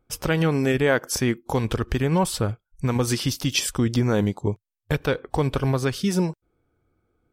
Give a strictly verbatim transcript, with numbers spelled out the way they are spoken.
Распространенные реакции контрпереноса на мазохистическую динамику – это контрмазохизм,